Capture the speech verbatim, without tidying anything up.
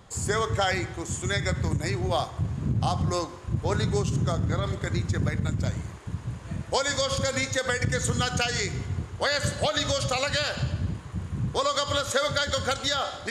सेवकाई को सुनेगा तो नहीं हुआ। आप लोग होली गोस्ट का गरम के नीचे बैठना चाहिए, होली गोस्ट के नीचे बैठ के सुनना चाहिए। वो होली गोस्ट अलग है, वो लोग अपने सेवकाई को कर दिया।